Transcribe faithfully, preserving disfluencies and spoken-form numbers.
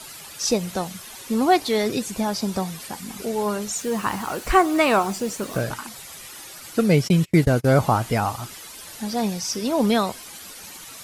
限动，你们会觉得一直跳限动很烦吗？我是还好，看内容是什么吧，就没兴趣的就会滑掉啊。好像也是，因为我没有